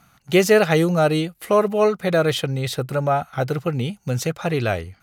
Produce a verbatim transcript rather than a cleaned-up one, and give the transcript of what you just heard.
गेजेर हायुंआरि फ्ल'रबल फेडारेशननि सोद्रोमा हादोरफोरनि मोनसे फारिलाइ।